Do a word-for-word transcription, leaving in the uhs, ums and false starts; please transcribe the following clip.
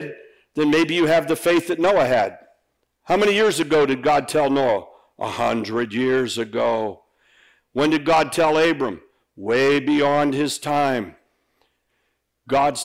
then maybe you have the faith that Noah had. How many years ago did God tell Noah? A hundred years ago. When did God tell Abram? Way beyond his time. God's